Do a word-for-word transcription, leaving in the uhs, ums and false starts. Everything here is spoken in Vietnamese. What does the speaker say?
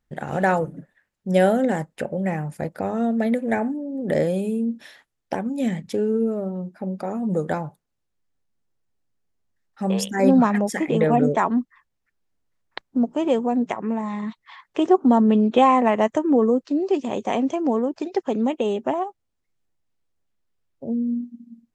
ở đâu. Nhớ là chỗ nào phải có máy nước nóng để tắm nha, chứ không có không được đâu. Homestay Nhưng hoặc mà khách một cái sạn điều đều quan được. trọng một cái điều quan trọng là cái lúc mà mình ra là đã tới mùa lúa chín thì vậy, tại em thấy mùa lúa chín chụp hình mới đẹp á. Ừm,